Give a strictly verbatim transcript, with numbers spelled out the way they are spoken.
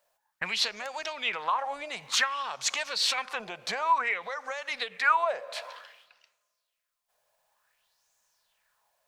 And we said, man, we don't need a lottery. We need jobs. Give us something to do here. We're ready to do it.